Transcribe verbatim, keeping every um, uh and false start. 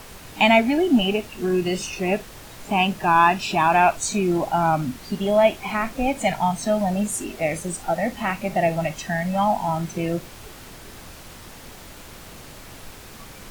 And I really made it through this trip. Thank God. Shout out to um, Pedialyte packets. And also, let me see. There's this other packet that I want to turn y'all on to.